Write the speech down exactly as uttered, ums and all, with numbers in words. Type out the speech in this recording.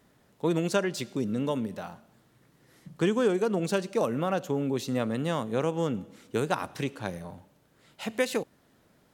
거기 농사를 짓고 있는 겁니다. 그리고 여기가 농사 짓기 얼마나 좋은 곳이냐면요. 여러분, 여기가 아프리카예요. 햇볕이